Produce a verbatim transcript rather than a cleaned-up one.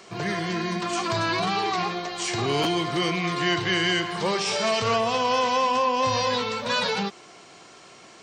Hiç çılgın gibi koşarak